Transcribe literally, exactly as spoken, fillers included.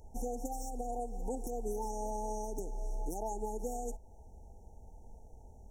ففعل ربك بالعاد إرم ذات